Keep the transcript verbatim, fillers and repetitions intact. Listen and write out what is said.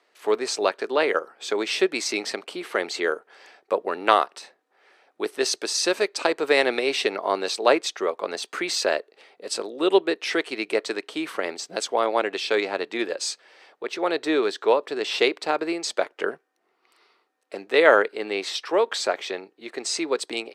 for the selected layer. So we should be seeing some keyframes here, but we're not. With this specific type of animation on this light stroke, on this preset, it's a little bit tricky to get to the keyframes, and that's why I wanted to show you how to do this. What you want to do is go up to the Shape tab of the inspector, and there in the stroke section, you can see what's being